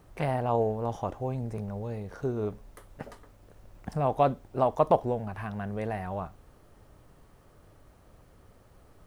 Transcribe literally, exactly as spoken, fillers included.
แกเราเราขอโทษจริงๆนะเว้ยคือเราก็เราก็ตกลงกับทางนั้นไว้แล้วอ่ะ